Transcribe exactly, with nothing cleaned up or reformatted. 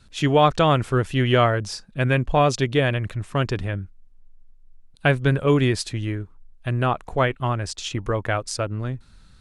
She walked on for a few yards, and then paused again and confronted him. "I've been odious to you, and not quite honest," she broke out suddenly.